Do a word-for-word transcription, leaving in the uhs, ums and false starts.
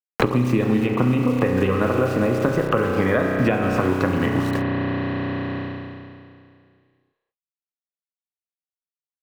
coincide muy bien conmigo, tendría una relación a distancia, pero en general ya no es algo que a mí me guste.